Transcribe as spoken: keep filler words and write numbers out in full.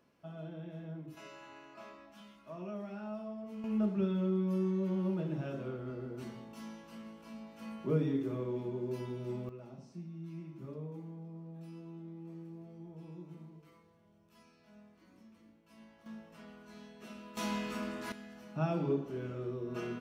All around the blooming heather, will you go, lassie, go? I will build